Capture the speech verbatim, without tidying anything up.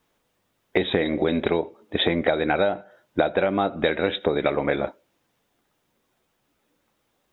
Ese encuentro desencadenará la trama del resto de la novela.